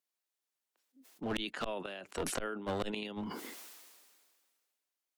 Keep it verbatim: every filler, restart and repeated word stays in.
what do you call that? The third millennium?